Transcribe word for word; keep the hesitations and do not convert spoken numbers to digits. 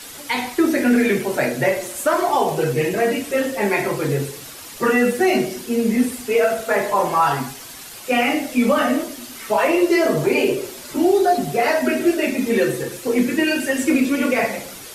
active secondary lymphocyte, that some of the dendritic cells and macrophages present in this Peyer's patch or marge can even find their way through the gap between the epithelial cells. So epithelial cells के बीच में जो gap है